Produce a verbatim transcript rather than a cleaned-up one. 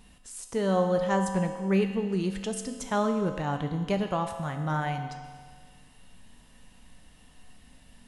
Still, it has been a great relief just to tell you about it and get it off my mind.